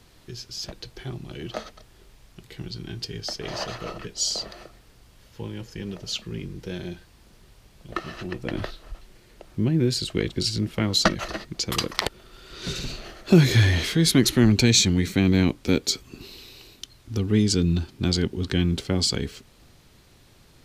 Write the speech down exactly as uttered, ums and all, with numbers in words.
is set to PAL mode. My camera's in N T S C, so I've got bits falling off the end of the screen there. there. Maybe this is weird because it's in failsafe. Let's have a look. Okay, through some experimentation we found out that the reason NASGAP was going into failsafe